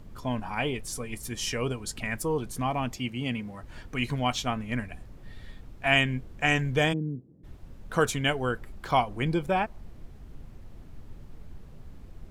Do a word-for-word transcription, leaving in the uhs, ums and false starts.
Clone High. It's like it's this show that was canceled. It's not on T V anymore, but you can watch it on the internet. And and then Cartoon Network caught wind of that